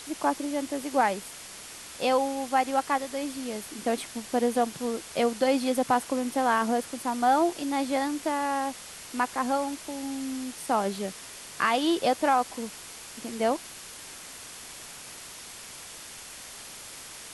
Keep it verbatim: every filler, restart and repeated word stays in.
e quatro jantas iguais. Eu vario a cada dois dias. Então, tipo, por exemplo, eu dois dias eu passo comendo, sei lá, arroz com salmão e na janta macarrão com soja. Aí eu troco, entendeu?